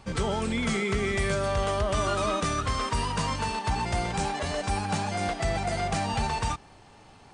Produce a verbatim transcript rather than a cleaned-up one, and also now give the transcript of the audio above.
دنیا